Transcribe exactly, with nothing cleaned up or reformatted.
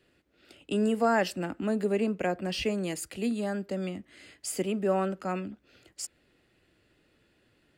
И неважно, мы говорим про отношения с клиентами, с ребенком,